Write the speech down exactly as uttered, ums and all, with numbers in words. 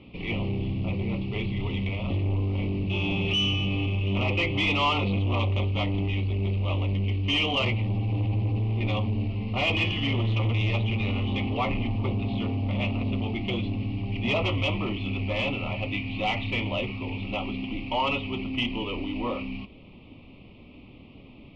You know, I think that's basically what you can ask for, right? And I think being honest as well comes back to music as well. Like if you feel like, you know, I had an interview with somebody yesterday and I was saying, why did you quit this certain band? I said, well, because the other members of the band and I had the exact same life goals, and that was to be honest with the people that we were.